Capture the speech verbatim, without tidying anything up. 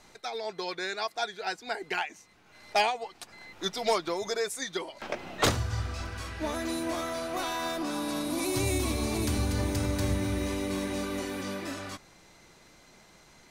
Enter London, then after the show, I see my guys. I have you too much, Joe. We're gonna see, Joe.